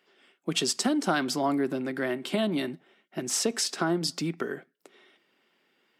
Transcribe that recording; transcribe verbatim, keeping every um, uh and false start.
which is ten times longer than the Grand Canyon and six times deeper.